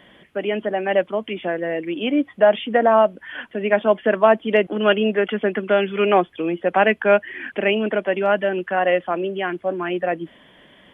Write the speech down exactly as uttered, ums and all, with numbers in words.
experiențele mele proprii și ale lui Iris, dar și de la, să zic așa, observațiile urmărind ce se întâmplă în jurul nostru. Mi se pare că trăim într-o perioadă în care familia în forma ei tradițională